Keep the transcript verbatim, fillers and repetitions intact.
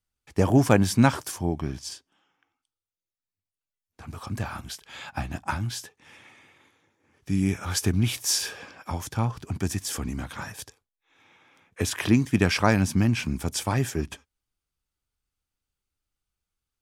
der Ruf eines Nachtvogels. Dann bekommt er Angst, eine Angst, die aus dem Nichts auftaucht und Besitz von ihm ergreift. Es klingt wie der Schrei eines Menschen, verzweifelt.